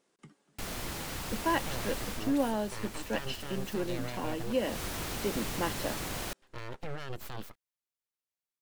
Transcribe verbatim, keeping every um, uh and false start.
The fact that the two hours had stretched into an entire year didn't matter.